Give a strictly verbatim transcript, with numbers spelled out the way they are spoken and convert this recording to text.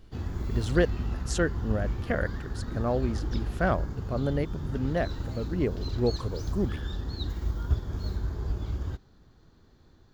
It is written that certain red characters can always be found upon the nape of the neck of a real Rokuro Gubi.